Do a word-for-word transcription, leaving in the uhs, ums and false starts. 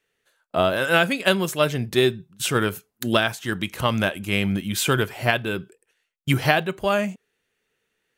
Uh, and, and I think Endless Legend did sort of last year become that game that you sort of had to, you had to play.